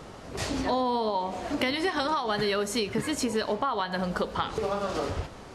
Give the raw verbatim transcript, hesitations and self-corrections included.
哦，感觉是很好玩的游戏，可是其实欧巴玩的很可怕。